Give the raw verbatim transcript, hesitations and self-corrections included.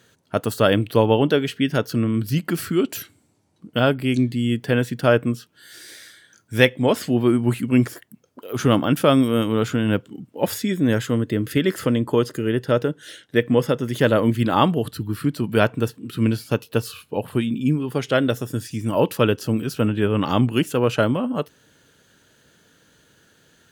hat das da eben sauber runtergespielt, hat zu einem Sieg geführt, ja, gegen die Tennessee Titans. Zach Moss, wo wir wo ich übrigens schon am Anfang oder schon in der Offseason ja schon mit dem Felix von den Colts geredet hatte. Zach Moss hatte sich ja da irgendwie einen Armbruch zugefügt. So, wir hatten das, zumindest hatte ich das auch für ihn ihm so verstanden, dass das eine Season-Out-Verletzung ist, wenn du dir so einen Arm brichst, aber scheinbar hat